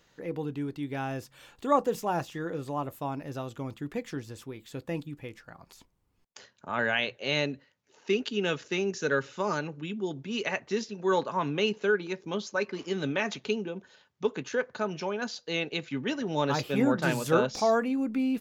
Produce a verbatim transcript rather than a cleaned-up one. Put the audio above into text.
able to do with you guys throughout this last year. It was a lot of fun as I was going through pictures this week. So thank you, Patreons. All right. And thinking of things that are fun, we will be at Disney World on May thirtieth, most likely in the Magic Kingdom. Book a trip, come join us. And if you really want to spend more time with us, dessert party would be